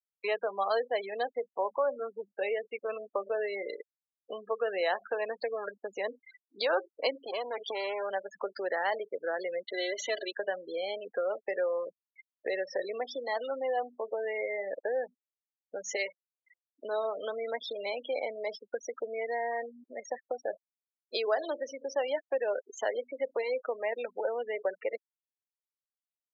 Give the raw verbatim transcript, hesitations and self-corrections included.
había tomado desayuno hace poco, entonces estoy así con un poco de un poco de asco de nuestra conversación. Yo entiendo que es una cosa cultural y que probablemente debe ser rico también y todo, pero pero solo imaginarlo me da un poco de uh, no sé, no no me imaginé que en México se comieran esas cosas. Igual no sé si tú sabías, pero ¿sabías que se puede comer los huevos de cualquier